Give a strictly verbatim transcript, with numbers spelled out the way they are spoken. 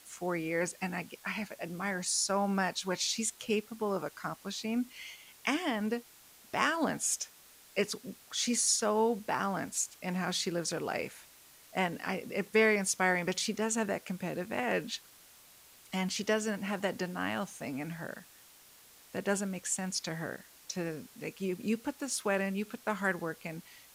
four years, and I, I have admire so much what she's capable of accomplishing, and balanced. It's she's so balanced in how she lives her life, and I it's very inspiring. But she does have that competitive edge, and she doesn't have that denial thing in her. That doesn't make sense to her. To like you, you put the sweat in, you put the hard work in.